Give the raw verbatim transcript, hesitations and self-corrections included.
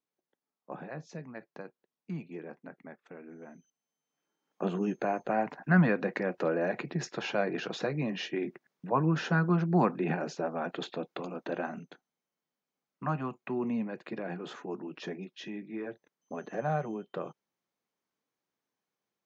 A hercegnek tett ígéretnek megfelelően. Az új pápát nem érdekelte a lelki tisztaság és a szegénység, valóságos bordéházzá változtatta a Lateránt. Nagy Ottó német királyhoz fordult segítségért, majd elárulta,